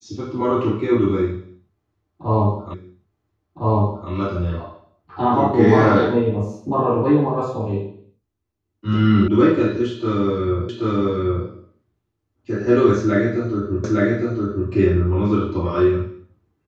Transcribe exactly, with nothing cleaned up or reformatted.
سافرت مرة تركيا ودبي. اه. اه. عامة يعني. انا برضو مره تركيا. دبي، بس مره دبي ومره السعوديه. امم دبي كانت قشطة. قشطة. كانت حلوة، بس اللي عجبني أكتر تركيا، اللي عجبني أكتر تركيا من المناظر الطبيعية.